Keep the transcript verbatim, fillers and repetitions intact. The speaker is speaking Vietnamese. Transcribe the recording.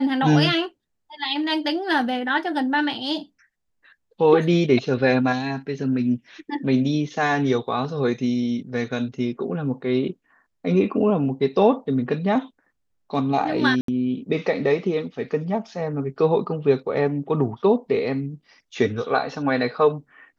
Hà Nội Ừ, anh, nên là em đang tính là về đó cho gần ba mẹ. thôi đi để trở về mà. Bây giờ mình mình đi xa nhiều quá rồi thì về gần thì cũng là một cái, anh nghĩ cũng là một cái tốt để mình cân nhắc. Còn Nhưng mà lại bên cạnh đấy thì em phải cân nhắc xem là cái cơ hội công việc của em có đủ tốt để em chuyển ngược lại sang ngoài này không.